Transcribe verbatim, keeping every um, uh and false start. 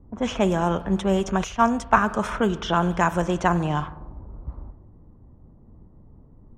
y lleol yn dweud mai llond bag o ffrwydron gafodd ei danio.